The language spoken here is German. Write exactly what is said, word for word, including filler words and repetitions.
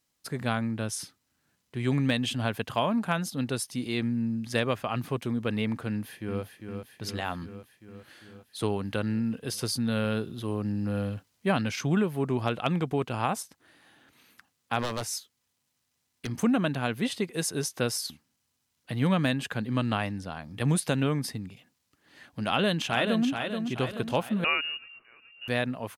ausgegangen, dass du jungen Menschen halt vertrauen kannst und dass die eben selber Verantwortung übernehmen können für, für, für das Lernen. Für, für, für, so, und dann ist das eine, so eine, ja, eine Schule, wo du halt Angebote hast. Aber was eben fundamental wichtig ist, ist, dass ein junger Mensch kann immer Nein sagen. Der muss da nirgends hingehen. Und alle Entscheidungen, alle Entscheidungen die dort getroffen werden, werden auf